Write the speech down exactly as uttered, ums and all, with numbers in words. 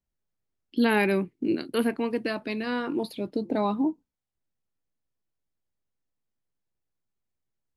Claro, no, o sea, como que te da pena mostrar tu trabajo.